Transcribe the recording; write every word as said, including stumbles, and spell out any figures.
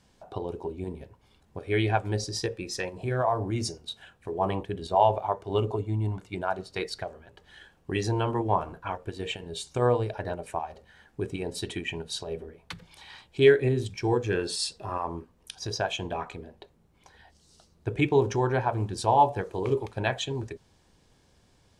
political union. Well, here you have Mississippi saying, here are reasons for wanting to dissolve our political union with the United States government. Reason number one, our position is thoroughly identified with the institution of slavery. Here is Georgia's um, secession document. The people of Georgia, having dissolved their political connection with the